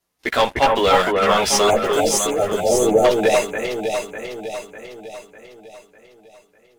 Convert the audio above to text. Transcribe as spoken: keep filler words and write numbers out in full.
become popular among scientists.